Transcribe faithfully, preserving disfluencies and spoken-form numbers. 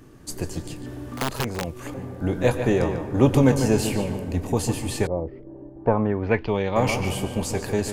statique. Contre-exemple, le R P A, l'automatisation des processus R H, permet aux acteurs R H de se consacrer